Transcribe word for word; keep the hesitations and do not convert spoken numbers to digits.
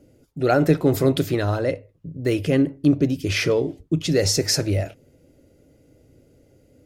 Durante il confronto finale, Daken impedì che Shaw uccidesse Xavier.